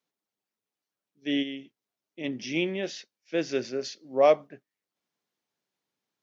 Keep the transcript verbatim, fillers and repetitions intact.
The ingenious physicist rubbed